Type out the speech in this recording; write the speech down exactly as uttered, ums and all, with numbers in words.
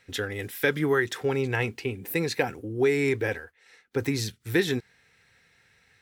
journey in February twenty nineteen. Things got way better, but these visions